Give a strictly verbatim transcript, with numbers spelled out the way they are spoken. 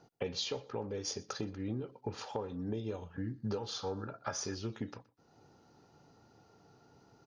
Elle surplombait cette tribune, offrant une meilleure vue d'ensemble à ses occupants.